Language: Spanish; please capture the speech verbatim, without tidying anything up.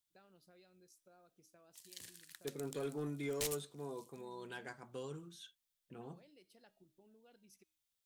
no sabía dónde estaba, qué estaba haciendo. De pronto algún dios como, como Nagaborus, ¿no? No, él le echa la culpa a un lugar discreto.